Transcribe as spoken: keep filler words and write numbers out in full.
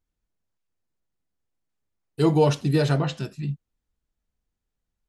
Eu gosto de viajar bastante, vi.